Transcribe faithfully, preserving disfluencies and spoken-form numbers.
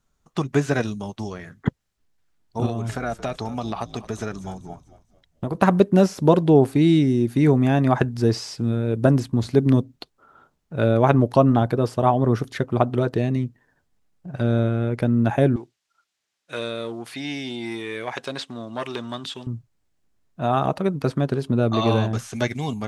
حطوا البذرة للموضوع يعني. هو اه، والفرقة بتاعته هم اللي حطوا البذرة للموضوع. انا كنت حبيت ناس برضو في فيهم، يعني واحد زي س- باند اسمه سليب نوت. آه واحد مقنع كده الصراحة، عمري ما شفت شكله لحد دلوقتي يعني. آه كان حلو. آه وفي واحد تاني اسمه مارلين مانسون. آه اعتقد انت سمعت الاسم ده قبل كده اه يعني. بس مجنون